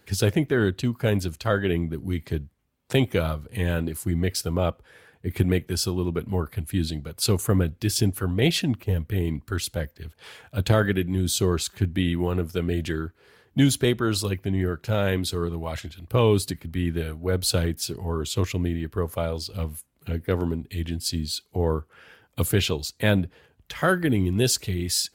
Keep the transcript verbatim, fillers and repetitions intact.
Because I think there are two kinds of targeting that we could think of, and if we mix them up, it could make this a little bit more confusing. But so from a disinformation campaign perspective, a targeted news source could be one of the major newspapers like the New York Times or the Washington Post. It could be the websites or social media profiles of uh, government agencies or officials. And targeting in this case